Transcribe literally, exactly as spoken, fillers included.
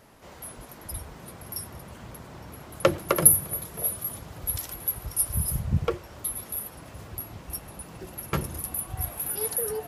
इसमें